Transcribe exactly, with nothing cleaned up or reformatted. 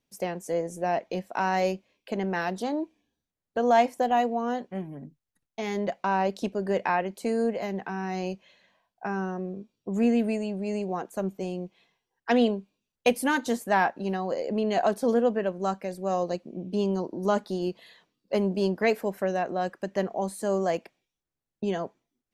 circumstances that if I can imagine the life that I want, mm-hmm. and I keep a good attitude, and I um, really, really, really want something. I mean, it's not just that, you know, I mean, it's a little bit of luck as well, like being lucky and being grateful for that luck, but then also like, you know,